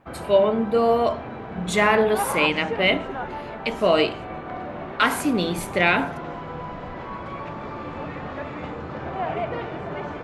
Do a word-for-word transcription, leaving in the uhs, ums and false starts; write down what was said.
sfondo giallo senape e poi a sinistra